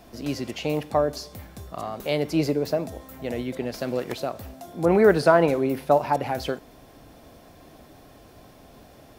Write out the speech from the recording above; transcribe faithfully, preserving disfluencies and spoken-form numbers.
It's easy to change parts, um, and it's easy to assemble. You know, you can assemble it yourself. When we were designing it, we felt had to have certain